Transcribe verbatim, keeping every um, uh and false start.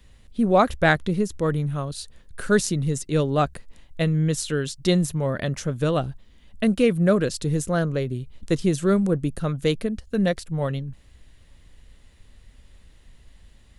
He walked back to his boarding-house, cursing his ill luck and Messrs. Dinsmore and Travilla, and gave notice to his landlady that his room would become vacant the next morning.